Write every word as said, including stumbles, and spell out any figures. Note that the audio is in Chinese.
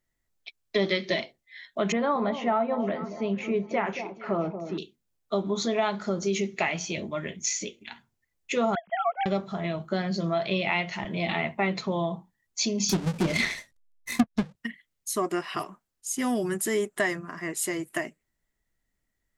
对对对，我觉得我们需要用人性去驾驭科技，而不是让科技去改写我们人性啊。就很那个朋友跟什么 A I 谈恋爱，拜托清醒一点。说得好，希望我们这一代嘛，还有下一代